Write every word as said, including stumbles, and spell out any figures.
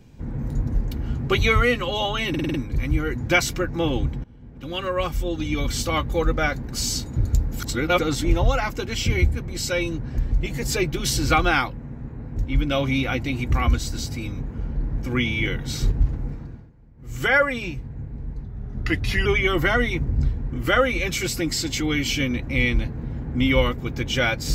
But you're in all in, and you're in desperate mode. You want to ruffle the, your star quarterbacks. You know what? After this year, he could be saying, he could say, deuces, I'm out. Even though he, I think he promised this team three years. Very peculiar, very, very interesting situation in New York with the Jets.